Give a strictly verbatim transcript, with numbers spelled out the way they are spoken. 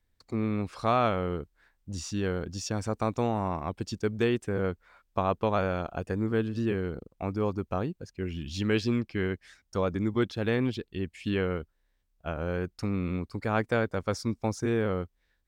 qu'on fera, heu, d'ici, heu, d'ici un certain temps un un petit update, heu, par rapport à à ta nouvelle vie, heu, en dehors de Paris. Parce que j'i j'imagine que tu auras des nouveaux challenges et puis, heu heu, ton ton caractère et ta façon de penser, heu